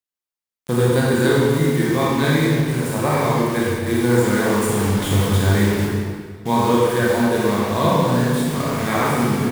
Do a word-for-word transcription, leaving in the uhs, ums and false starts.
فده ده تزاوج دي بيبقى ناني ممكن اصلحها او كده دي لها زرار مثلا مش مش عليه واقدر فيها لحد ما اه ما هيش انا عارف